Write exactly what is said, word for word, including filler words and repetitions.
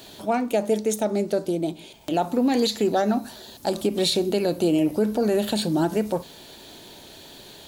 Juan, ¿qué hacer testamento tiene? La pluma del escribano, al que presente lo tiene. El cuerpo le deja a su madre. Por...